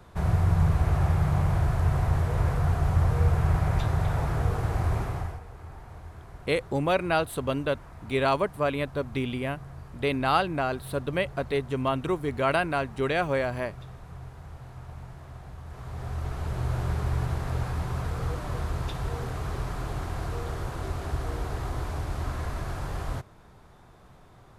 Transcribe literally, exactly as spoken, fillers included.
ਇਹ ਉਮਰ ਨਾਲ ਸਬੰਧਤ ਗਿਰਾਵਟ ਵਾਲੀਆਂ ਤਬਦੀਲੀਆਂ ਦੇ ਨਾਲ ਨਾਲ ਸਦਮੇ ਅਤੇ ਜਮਾਂਦਰੂ ਵਿਗਾੜਾਂ ਨਾਲ ਜੁੜਿਆ ਹੋਇਆ ਹੈ।